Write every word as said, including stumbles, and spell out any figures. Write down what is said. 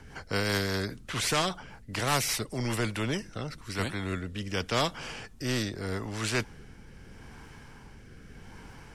Euh, tout ça grâce aux nouvelles données, hein, ce que vous appelez oui. le, le big data, et euh, vous êtes